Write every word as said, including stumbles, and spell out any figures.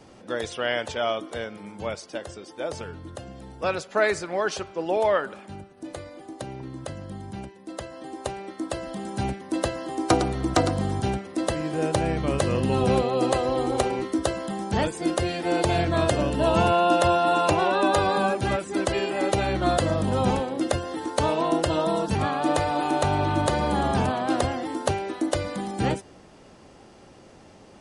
Grace Ranch out in West Texas desert. Let us praise and worship the Lord. Be the name of the Lord. Blessed be the name of the Lord. Blessed be the name of the Lord, O Most High. Blessed